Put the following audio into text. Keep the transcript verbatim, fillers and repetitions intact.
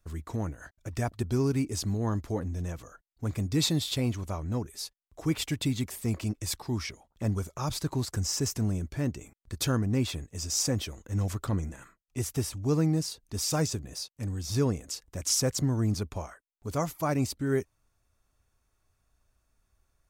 every corner, adaptability is more important than ever. When conditions change without notice, quick strategic thinking is crucial. And with obstacles consistently impending, determination is essential in overcoming them. It's this willingness, decisiveness, and resilience that sets Marines apart. With our fighting spirit,